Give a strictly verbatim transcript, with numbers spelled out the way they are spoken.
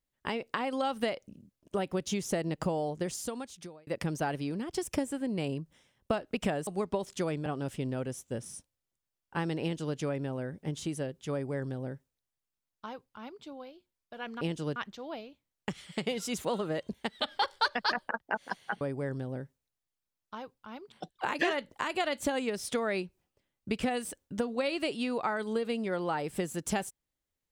I, I love that, like what you said, Nicole, there's so much joy that comes out of you, not just because of the name, but because we're both Joy. I don't know if you noticed this. I'm an Angela Joy Miller, and she's a Joy Ware Miller. I, I'm Joy, but I'm not, Angela, not Joy. She's full of it. Joy Ware Miller. I, I'm. I gotta, I gotta tell you a story, because the way that you are living your life is a test.